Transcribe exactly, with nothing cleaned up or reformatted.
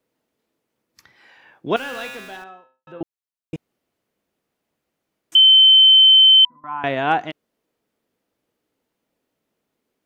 What I like about the way Zechariah and